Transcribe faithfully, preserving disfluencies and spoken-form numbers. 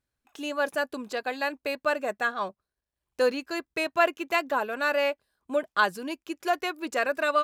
इतलीं वर्सां तुमचेकडल्यान पेपर घेतां हांव, तरीकय पेपर कित्याक घालोना रे म्हूण आजूनय कितलो तेंप विचारत रावप?